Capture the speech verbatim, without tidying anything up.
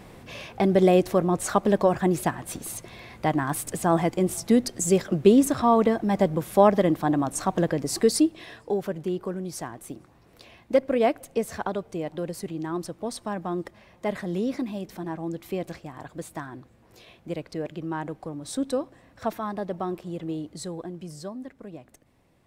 en beleid voor maatschappelijke organisaties. Daarnaast zal het instituut zich bezighouden met het bevorderen van de maatschappelijke discussie over dekolonisatie. Dit project is geadopteerd door de Surinaamse Postspaarbank ter gelegenheid van haar honderdveertigjarig bestaan. Directeur Guinmardo Cormosuto gaf aan dat de bank hiermee zo een bijzonder project